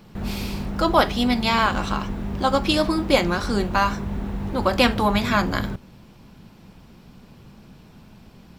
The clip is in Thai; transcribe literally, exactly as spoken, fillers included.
ก็บทพี่มันยากอะค่ะแล้วก็พี่ก็เพิ่งเปลี่ยนเมื่อคืนปะหนูก็เตรียมตัวไม่ทันอะ